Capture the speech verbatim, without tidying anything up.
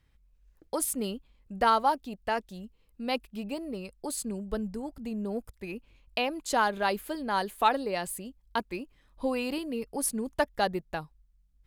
ਉਸ ਨੇ ਦਾਅਵਾ ਕੀਤਾ ਕਿ ਮੈਕਗਿਗਨ ਨੇ ਉਸ ਨੂੰ ਬੰਦੂਕ ਦੀ ਨੋਕ 'ਤੇ ਐੱਮ ਚਾਰ ਰਾਈਫ਼ਲ ਨਾਲ ਫੜ ਲਿਆ ਸੀ ਅਤੇ ਹੋਏਰੇ ਨੇ ਉਸ ਨੂੰ ਧੱਕਾ ਦਿੱਤਾ।